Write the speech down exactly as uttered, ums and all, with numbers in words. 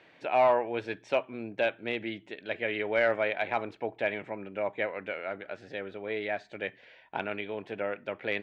Or was it something that maybe, like, are you aware of? I, I haven't spoke to anyone from Dundalk yet, or as I say, I was away yesterday and only going to their, their plane.